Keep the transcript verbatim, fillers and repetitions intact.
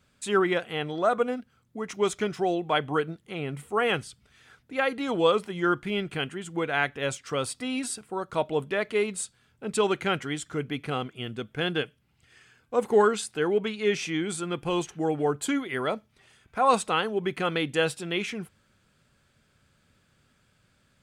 Syria and Lebanon, which was controlled by Britain and France. The idea was the European countries would act as trustees for a couple of decades until the countries could become independent. Of course, there will be issues in the post-World War Two era. Palestine will become a destination